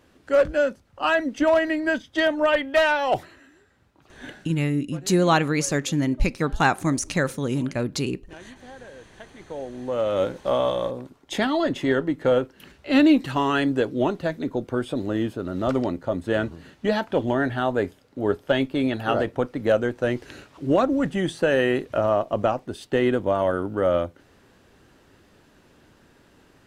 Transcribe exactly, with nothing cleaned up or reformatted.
Goodness, I'm joining this gym right now. You know, you do a lot of research and then pick your platforms carefully and go deep. Now, you've had a technical uh, uh, challenge here because any time that one technical person leaves and another one comes in, mm-hmm. you have to learn how they were thinking and how right. they put together things. What would you say uh, about the state of our uh,